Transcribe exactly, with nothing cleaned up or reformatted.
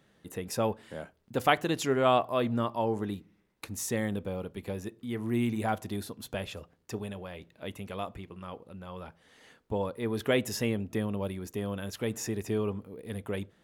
You think so? Yeah. The fact that it's draw, I'm not overly concerned about it because it, you really have to do something special to win away. I think a lot of people know know that. But it was great to see him doing what he was doing, and it's great to see the two of them in a great